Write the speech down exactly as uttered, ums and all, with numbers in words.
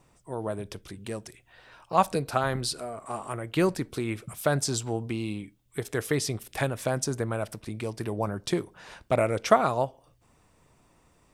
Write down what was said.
or whether to plead guilty. Oftentimes, uh, on a guilty plea, offenses will be, if they're facing ten offenses, they might have to plead guilty to one or two. But at a trial,